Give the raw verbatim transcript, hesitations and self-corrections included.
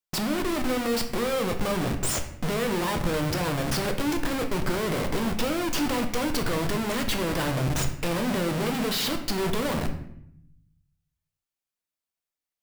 Toward the most brilliant moments, their lab-grown diamonds are independently graded and guaranteed identical to natural diamonds, and they're ready to ship to your door.